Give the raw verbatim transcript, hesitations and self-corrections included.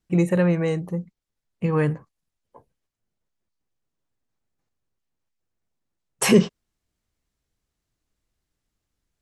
tranquilizar a mi mente. Y bueno, sí,